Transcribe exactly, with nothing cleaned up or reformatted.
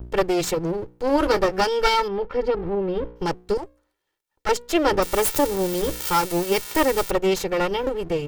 ಪ್ರದೇಶವು ಪೂರ್ವದ ಗಂಗಾ ಮುಖಜ ಭೂಮಿ ಮತ್ತು ಪಶ್ಚಿಮದ ಪ್ರಸ್ಥಭೂಮಿ ಹಾಗೂ ಎತ್ತರದ ಪ್ರದೇಶಗಳ ನಡುವಿದೆ.